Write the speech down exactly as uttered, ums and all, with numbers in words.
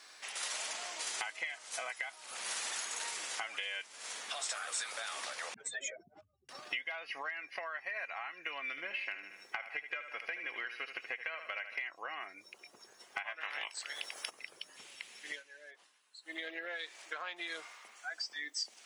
I can't, like, I, I'm dead. Hostiles inbound on your position. You guys ran far ahead. I'm doing the mission. I picked up the thing that we were supposed to pick up, but I can't run. I have to walk. Scooty on your right. Scooty on your right. Behind you. Thanks, dudes.